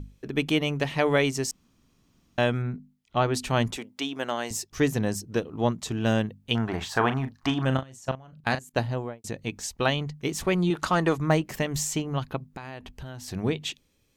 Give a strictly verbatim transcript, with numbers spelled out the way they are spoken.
at the beginning, the Hellraiser, um, I was trying to demonize prisoners that want to learn English. So when you demonize someone, as the Hellraiser explained, it's when you kind of make them seem like a bad person, which